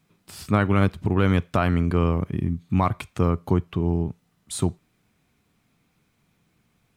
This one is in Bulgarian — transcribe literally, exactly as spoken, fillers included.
най-големите проблеми е тайминга и маркета, който се